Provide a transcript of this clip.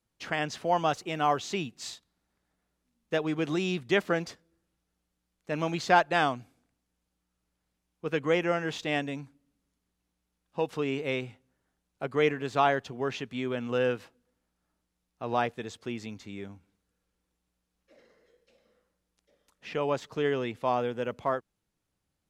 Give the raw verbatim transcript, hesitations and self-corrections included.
transform us in our seats, that we would leave different than when we sat down, with a greater understanding, hopefully a, a greater desire to worship you and live a life that is pleasing to you. Show us clearly, Father, that apart